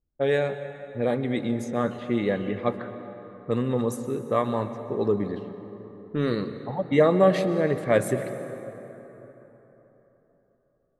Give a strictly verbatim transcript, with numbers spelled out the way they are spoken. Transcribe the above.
Ya, herhangi bir insan şey, yani, bir hak tanınmaması daha mantıklı olabilir. Hımm. Ama bir yandan şimdi, hani, felsefik